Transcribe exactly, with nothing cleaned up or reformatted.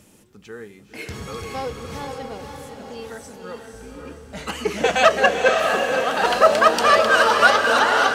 The jury voted. Vote. Tell us the votes, please. Person wrote B.